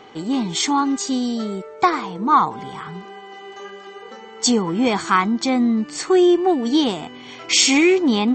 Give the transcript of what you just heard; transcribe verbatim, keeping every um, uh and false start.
燕双栖，玳瑁梁。九月寒针催木叶，十年